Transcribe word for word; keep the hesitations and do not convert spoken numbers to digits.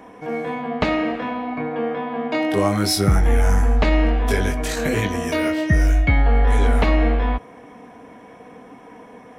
تو همه ثانیه دلت خیلی